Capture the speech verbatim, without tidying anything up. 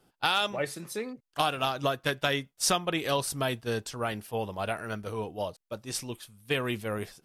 Um, Licensing? I don't know. Like that, they somebody else made the terrain for them. I don't remember who it was, but this looks very, very